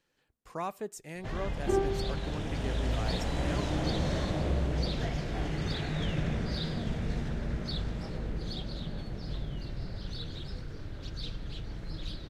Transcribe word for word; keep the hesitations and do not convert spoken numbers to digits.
Profits and growth estimates are going to get revised